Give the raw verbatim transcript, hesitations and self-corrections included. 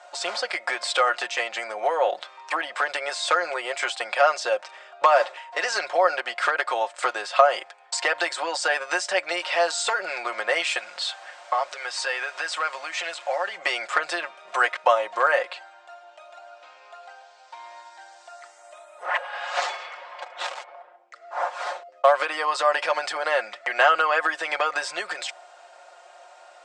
Seems like a good start to changing the world. three D printing is certainly an interesting concept, but it is important to be critical for this hype. Skeptics will say that this technique has certain limitations. Optimists say that this revolution is already being printed brick by brick. Our video has already come to an end. You now know everything about this new construction.